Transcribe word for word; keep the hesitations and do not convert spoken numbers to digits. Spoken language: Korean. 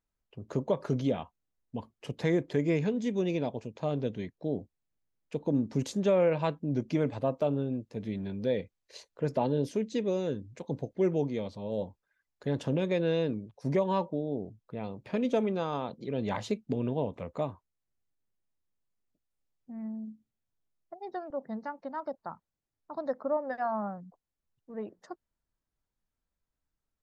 좀 극과 극이야. 막 저 되게 되게 현지 분위기 나고 좋다는 데도 있고 조금 불친절한 느낌을 받았다는 데도 있는데 그래서 나는 술집은 조금 복불복이어서 그냥 저녁에는 구경하고 그냥 편의점이나 이런 야식 먹는 건 어떨까? 음, 편의점도 괜찮긴 하겠다. 아, 근데 그러면 우리 첫